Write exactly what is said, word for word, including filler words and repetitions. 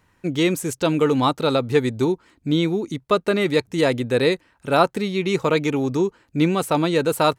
Game ಸಿಸ್ಟಮ್ಗಳು ಮಾತ್ರ ಲಭ್ಯವಿದ್ದು, ನೀವು ಇಪ್ಪತ್ತನೇ ವ್ಯಕ್ತಿಯಾಗಿದ್ದರೆ, ರಾತ್ರಿಯಿಡೀ ಹೊರಗಿರುವುದು ನಿಮ್ಮ ಸಮಯದ ಸಾರ್ಥಕತೆಯಾಗುತ್ತದೆ.